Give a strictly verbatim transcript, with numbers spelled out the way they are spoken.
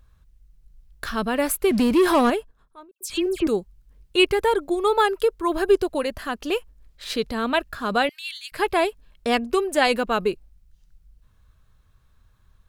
খাবার আসতে দেরি হওয়ায় আমি চিন্তিত। এটা তার গুণমানকে প্রভাবিত করে থাকলে সেটা আমার খাবার নিয়ে লেখাটায় একদম জায়গা পাবে।